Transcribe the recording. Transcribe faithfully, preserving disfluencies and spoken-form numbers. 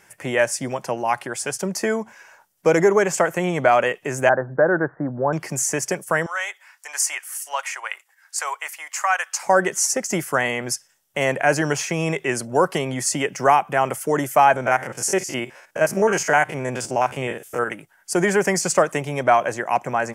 F P S you want to lock your system to. But a good way to start thinking about it is that it's better to see one consistent frame rate than to see it fluctuate. So if you try to target sixty frames, and as your machine is working, you see it drop down to forty-five and back up to sixty, that's more distracting than just locking it at thirty. So these are things to start thinking about as you're optimizing